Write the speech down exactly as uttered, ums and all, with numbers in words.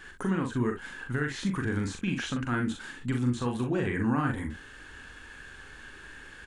Criminals who are very secretive in speech sometimes give themselves away in writing.